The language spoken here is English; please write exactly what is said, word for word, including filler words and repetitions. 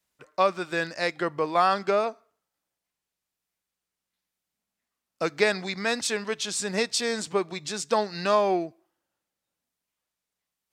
other than Edgar Berlanga. Again, we mentioned Richardson Hitchens, but we just don't know